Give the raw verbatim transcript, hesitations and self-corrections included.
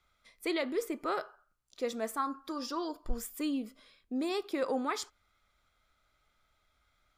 Tu sais, le but, c'est pas que je me sente toujours positive, mais qu'au moins, je